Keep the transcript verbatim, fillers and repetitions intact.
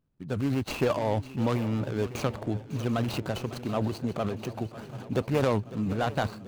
Dowiedzieć się o moim przodku Dżemalisie Kaszubskim, Augustynie Pawelczyku dopiero w latach